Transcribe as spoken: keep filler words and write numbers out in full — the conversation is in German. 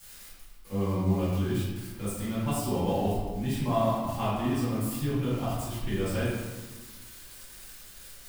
äh, monatlich. Das Ding, dann hast du aber auch nicht mal H D, sondern vierhundertachtzig p. Das heißt,